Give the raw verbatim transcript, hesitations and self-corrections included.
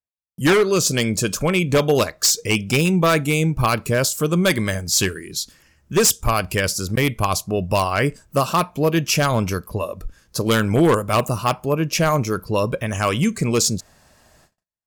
You're listening to twenty X X, a game-by-game podcast for the Mega Man series. This podcast is made possible by the Hot Blooded Challenger Club. To learn more about the Hot Blooded Challenger Club and how you can listen